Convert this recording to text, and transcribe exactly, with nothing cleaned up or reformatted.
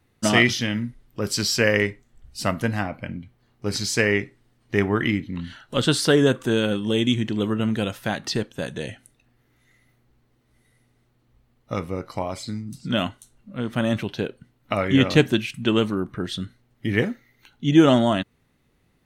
Conversation, let's just say something happened. Let's just say they were eaten. Let's just say that the lady who delivered them got a fat tip that day. Of a Clausen's? No, a financial tip. Oh, yeah. You tip the deliverer person. You do? You do it online.